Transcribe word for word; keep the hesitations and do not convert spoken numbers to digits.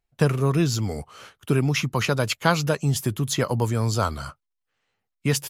terroryzmu, który musi posiadać każda instytucja obowiązana. Jest